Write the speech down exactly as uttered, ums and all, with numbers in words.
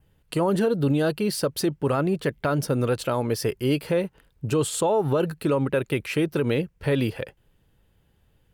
क्योंझर दुनिया की सबसे पुरानी चट्टान संरचनाओं में से एक है, जो सौ वर्ग किलोमीटर के क्षेत्र में फैली है।